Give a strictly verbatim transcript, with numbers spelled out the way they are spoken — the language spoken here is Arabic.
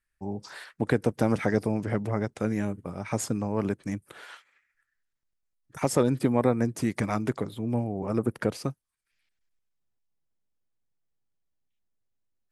وممكن انت بتعمل حاجات وهم بيحبوا حاجات تانية، فحاسس ان هو الاتنين. حصل انت مرة ان انت كان عندك عزومة وقلبت كارثة؟